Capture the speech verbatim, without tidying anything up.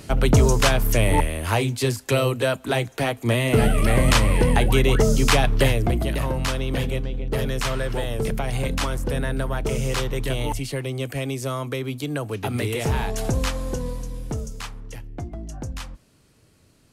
But you a rap fan, how you just glowed up like Pac-Man, man. I get it, you got bands, make your own money, make it, and it's all advanced. If I hit once, then I know I can hit it again. T-shirt and your panties on, baby, you know what it is. I make it hot.